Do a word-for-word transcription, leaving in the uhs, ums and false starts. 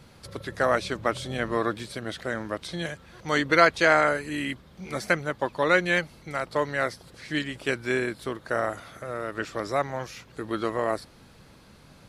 Spotykała się w Baczynie, bo rodzice mieszkają w Baczynie. Moi bracia i następne pokolenie. Natomiast w chwili, kiedy córka wyszła za mąż, wybudowała